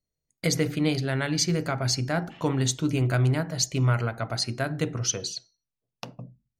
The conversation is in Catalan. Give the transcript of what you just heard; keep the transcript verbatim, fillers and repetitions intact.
Es defineix l'anàlisi de capacitat com l'estudi encaminat a estimar la capacitat de procés.